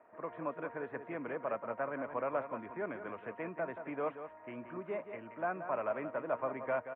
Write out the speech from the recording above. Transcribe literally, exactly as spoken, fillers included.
Próximo trece de septiembre para tratar de mejorar las condiciones de los setenta despidos que incluye el plan para la venta de la fábrica